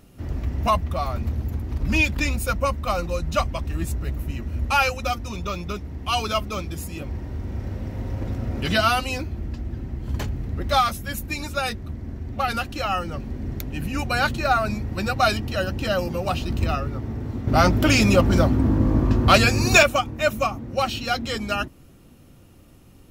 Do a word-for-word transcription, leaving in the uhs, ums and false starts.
Popcorn. Me think say Popcorn go drop back your respect for you. I would have done, done, done I would have done the same. You get what I mean? Because this thing is like buying a car now. If you buy a car and when you buy the car, your car will wash the car now. And clean you up, you know. And you never ever wash it again now.